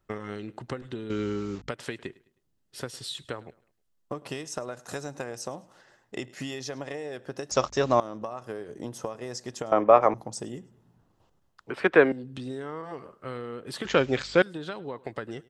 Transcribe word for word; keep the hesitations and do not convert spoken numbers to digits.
euh, une coupole de pâte feuilletée. Ça, c'est super bon. Ok, ça a l'air très intéressant. Et puis, j'aimerais peut-être sortir dans un bar euh, une soirée. Est-ce que tu as un bar à me conseiller? Est-ce que tu aimes bien... euh, Est-ce que tu vas venir seul déjà ou accompagné?